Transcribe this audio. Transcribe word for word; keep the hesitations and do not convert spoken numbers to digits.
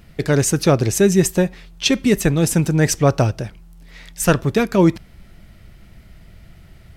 pe care să ți-o adresezi este ce piețe noi sunt neexploatate. S-ar putea ca uitând